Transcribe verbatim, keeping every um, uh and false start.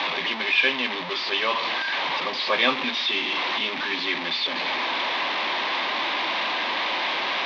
Таким решением недостает транспарентности и инклюзивности.